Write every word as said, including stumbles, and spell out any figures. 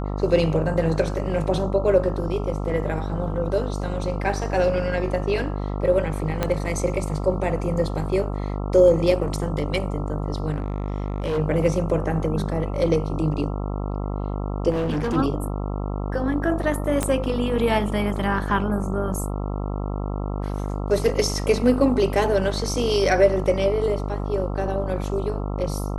súper importante. Nosotros te- nos pasa un poco lo que tú dices, teletrabajamos los dos, estamos en casa, cada uno en una habitación, pero bueno, al final no deja de ser que estás compartiendo espacio todo el día constantemente. Entonces, bueno, eh, me parece que es importante buscar el equilibrio, tener ¿Y una cómo, actividad. cómo encontraste ese equilibrio al teletrabajar los dos? Pues es que es muy complicado. No sé si, a ver, el tener el espacio cada uno el suyo es